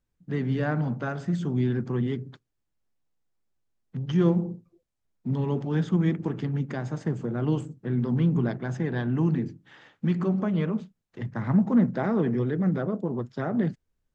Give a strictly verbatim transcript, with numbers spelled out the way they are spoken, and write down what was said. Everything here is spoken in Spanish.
debía anotarse y subir el proyecto. Yo no lo pude subir porque en mi casa se fue la luz el domingo, la clase era el lunes. Mis compañeros estábamos conectados, yo le mandaba por WhatsApp, les